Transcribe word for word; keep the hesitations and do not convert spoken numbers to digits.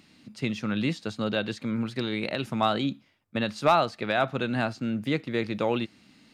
til en journalist og sådan noget der, det skal man måske ikke alt for meget i, men at svaret skal være på den her sådan virkelig, virkelig dårlige